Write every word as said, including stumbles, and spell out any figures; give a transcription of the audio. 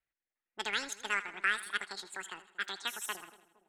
The deranged developer revised his application source code after a careful study of it.